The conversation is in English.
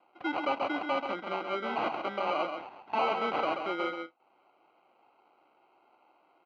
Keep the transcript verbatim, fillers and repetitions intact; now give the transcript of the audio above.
Construction complete. Release from the Hayabusa to the